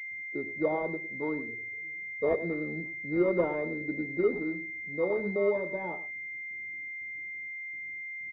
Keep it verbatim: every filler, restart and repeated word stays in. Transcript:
If God breathes, that means you and I need to be busy knowing more about